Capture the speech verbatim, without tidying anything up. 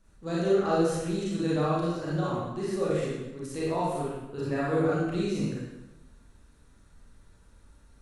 Whether I was reached with the doubters or not, this version, which they offered, was never unpleasing.